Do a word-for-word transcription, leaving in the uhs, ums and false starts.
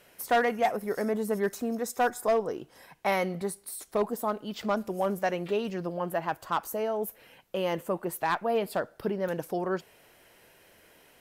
started yet with your images of your team, just start slowly and just focus on each month the ones that engage or the ones that have top sales, and focus that way and start putting them into folders.